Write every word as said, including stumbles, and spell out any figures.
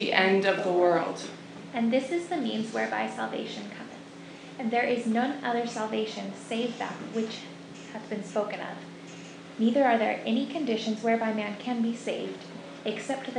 the end of the world. And this is the means whereby salvation cometh. And there is none other salvation save that which hath been spoken of. Neither are there any conditions whereby man can be saved, except the